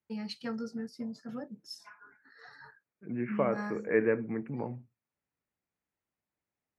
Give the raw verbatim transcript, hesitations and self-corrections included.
E acho que é um dos meus filmes favoritos. De fato, Mas ele é muito bom.